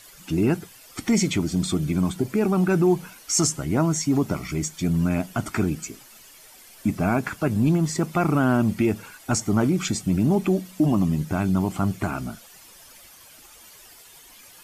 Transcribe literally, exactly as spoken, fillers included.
лет, в тысяча восемьсот девяносто первом году состоялось его торжественное открытие. Итак, поднимемся по рампе, остановившись на минуту у монументального фонтана.